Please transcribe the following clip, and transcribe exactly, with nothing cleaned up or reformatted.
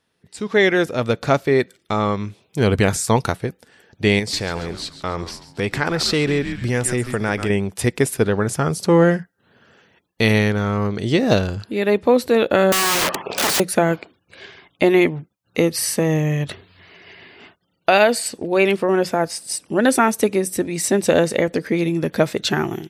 Two creators of the Cuff It, um, you know, the Beyonce song Cuff It dance challenge. Um, they kind of shaded Beyonce for not getting tickets to the Renaissance tour. And um, yeah. Yeah, they posted a TikTok and it it said, us waiting for Renaissance Renaissance tickets to be sent to us after creating the Cuff It challenge.